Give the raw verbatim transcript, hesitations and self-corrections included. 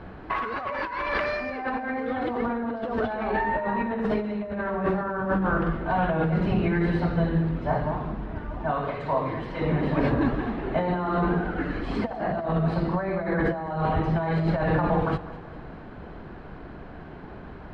fifteen years or something. Is that long? No, okay, twelve years, ten years, whatever. And um, she's got um, some great records out, and tonight she's got a couple for